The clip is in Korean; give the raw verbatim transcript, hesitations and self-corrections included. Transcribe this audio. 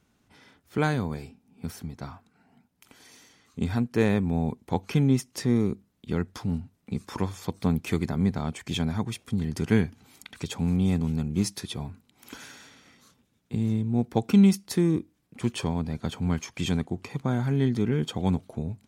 Fly Away 였습니다. 이 한때 뭐 버킷리스트 열풍이 불었었던 기억이 납니다. 죽기 전에 하고 싶은 일들을 이렇게 정리해 놓는 리스트죠. 이 뭐 버킷리스트 좋죠. 내가 정말 죽기 전에 꼭 해봐야 할 일들을 적어놓고